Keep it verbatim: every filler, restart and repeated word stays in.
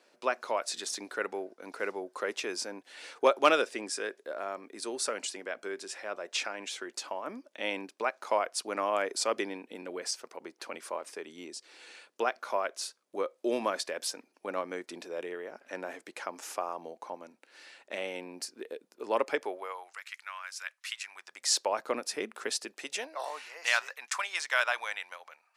Black kites are just incredible, incredible creatures. And what, one of the things that um, is also interesting about birds is how they change through time. And black kites, when I, so I've been in, in the West for probably twenty-five, thirty years, black kites were almost absent when I moved into that area, and they have become far more common. And a lot of people will recognise that pigeon with the big spike on its head, crested pigeon. Oh, yes. Now, and twenty years ago, they weren't in Melbourne.